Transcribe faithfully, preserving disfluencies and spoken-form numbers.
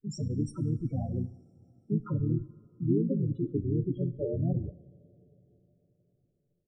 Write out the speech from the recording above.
ഈ സന്ദർഭ സമയത്ത് കാരണം ഈ കരൾ വീണ്ടും എനിക്ക് ഉപയോഗിക്കാൻ തോന്നാറില്ല.